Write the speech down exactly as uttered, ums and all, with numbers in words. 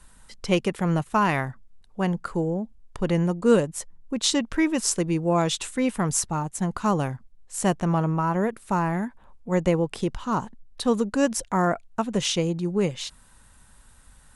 Take it from the fire. When cool, put in the goods, which should previously be washed free from spots and color. Set them on a moderate fire where they will keep hot till the goods are of the shade you wish.